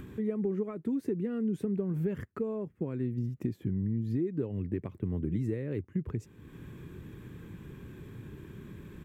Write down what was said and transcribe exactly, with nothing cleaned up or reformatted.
Bien, bonjour à tous. Eh bien, nous sommes dans le Vercors pour aller visiter ce musée dans le département de l'Isère et plus précisément